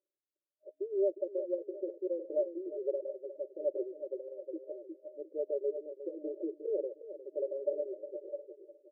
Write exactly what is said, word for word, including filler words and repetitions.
Quindi questa cambiata cultura interattiva della manifestazione prima della manifestazione, perché la manifestazione del cultore, perché la manifestazione